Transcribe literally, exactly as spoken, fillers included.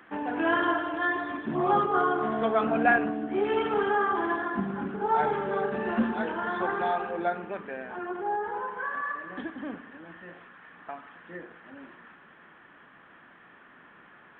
Sobrang ulan. Ay, ay, sobrang ulan god eh.